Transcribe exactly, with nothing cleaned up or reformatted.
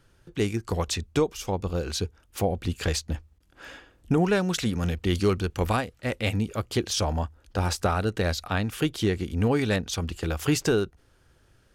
Blikket går til dåbsforberedelse for at blive kristne. Nogle af muslimerne blev hjulpet på vej af Annie og Kjeld Sommer, der har startet deres egen frikirke i Nordjylland, som de kalder Fristedet.